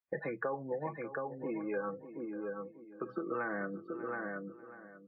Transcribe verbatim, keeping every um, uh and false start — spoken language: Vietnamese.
cái thành công đúng không? Thành công thì thì thực sự là thực sự là